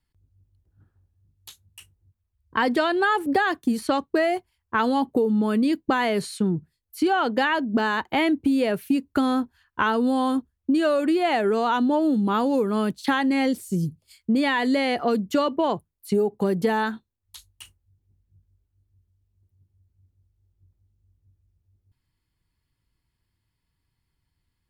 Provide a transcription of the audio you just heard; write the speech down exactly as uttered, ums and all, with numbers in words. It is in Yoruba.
Àjọ NAFDAC sọ pé àwọn kò mọ̀ nípa ẹ̀sùn tí ọ̀gá àgbà N P F fi kan àwọn ní orí ẹ̀rọ amóhùnmáwòrán Channels ní alẹ́ Ọjọ́bọ̀ tí ó kọjá.